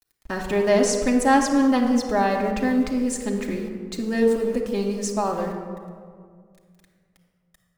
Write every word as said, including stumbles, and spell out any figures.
After this, Prince Asmund and his bride returned to his country to live with the king his father.